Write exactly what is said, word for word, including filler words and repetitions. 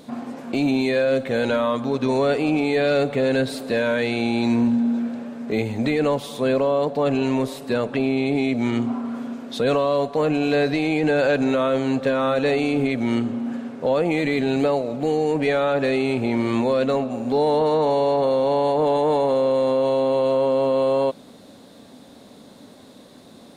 إياك نعبد وإياك نستعين اهدنا الصراط المستقيم صراط الذين أنعمت عليهم غير المغضوب عليهم ولا الضالين.